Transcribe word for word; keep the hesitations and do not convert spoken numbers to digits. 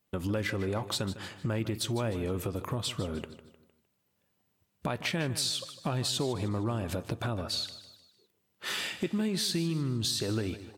of leisurely oxen made its way over the crossroad. By chance, I saw him arrive at the palace. It may seem silly